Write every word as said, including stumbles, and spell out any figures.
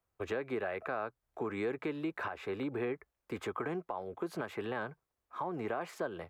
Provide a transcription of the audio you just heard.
म्हज्या गिरायकाक कुरियर केल्ली खाशेली भेट तिचे कडेन पावूंकच नाशिल्ल्यान हांव निराश जाल्लें.